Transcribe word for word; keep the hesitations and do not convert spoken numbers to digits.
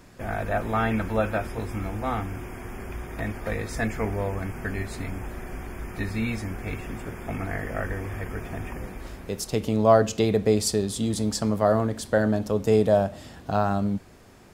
uh, that line the blood vessels in the lung and play a central role in producing disease in patients with pulmonary artery hypertension. It's taking large databases, using some of our own experimental data, um,